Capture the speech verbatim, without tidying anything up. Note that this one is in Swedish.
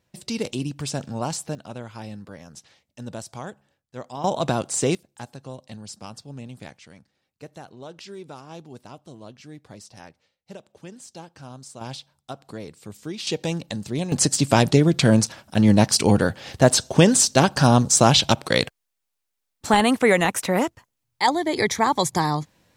fifty to eighty percent less than other high-end brands. And the best part? They're all about safe, ethical, and responsible manufacturing. Get that luxury vibe without the luxury price tag. Hit up quince.com slash upgrade for free shipping and three sixty-five day returns on your next order. That's quince.com slash upgrade. Planning for your next trip? Elevate your travel style